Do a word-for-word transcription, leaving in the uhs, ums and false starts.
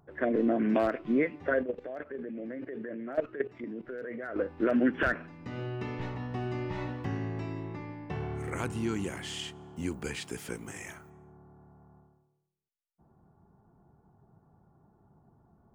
care în martie să aibă parte de momente de înaltă ținută regală. La mulți ani! Radio Iași iubește femeia.